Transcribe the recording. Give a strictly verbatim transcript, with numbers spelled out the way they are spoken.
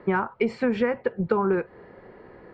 et se jette dans le